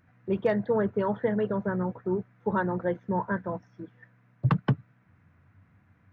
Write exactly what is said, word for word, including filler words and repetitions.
Les cantons étaient enfermés dans un enclos pour un engraissement intensif.